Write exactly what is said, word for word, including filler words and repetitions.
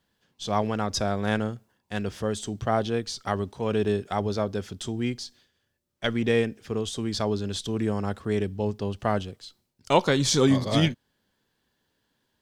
So I went out to Atlanta, and the first two projects, I recorded it. I was out there for two weeks. Every day for those two weeks, I was in the studio, and I created both those projects. Okay, so you, oh, you